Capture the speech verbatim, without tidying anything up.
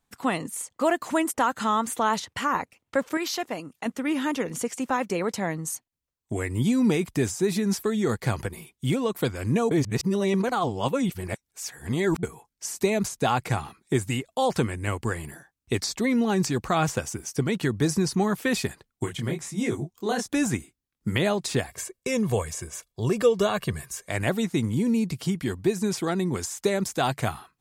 Quince. Go to quince.com slash pack for free shipping and three sixty-five day returns. When you make decisions for your company, you look for the no Stamps dot com is the ultimate no-brainer. It streamlines your processes to make your business more efficient, which makes you less busy. Mail checks, invoices, legal documents, and everything you need to keep your business running with Stamps dot com.